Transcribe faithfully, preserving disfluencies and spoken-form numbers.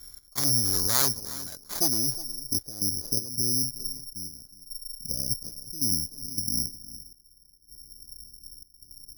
On his arrival in that city, he found the celebrated Christina, the ex-queen of Sweden.